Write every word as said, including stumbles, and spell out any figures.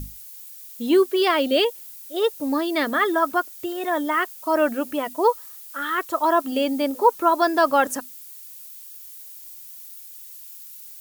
युपिआईले एक महिनामा लगभग तेह्र लाख करोड रुपियाँको आठ अरब लेनदेनको प्रबन्ध गर्छ।